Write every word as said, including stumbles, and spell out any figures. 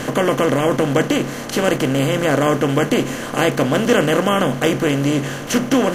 ఒకళ్ళొకళ్ళు రావటం బట్టి చివరికి నెహెమ్యా రావటం బట్టి ఆ యొక్క మందిర నిర్మాణం అయిపోయింది. చుట్టూ